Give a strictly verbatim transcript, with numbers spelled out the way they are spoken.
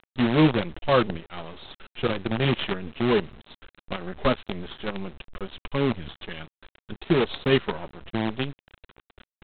You will then pardon me, Alice, should I diminish your enjoyments by requesting this gentleman to postpone his chance until a safer opportunity?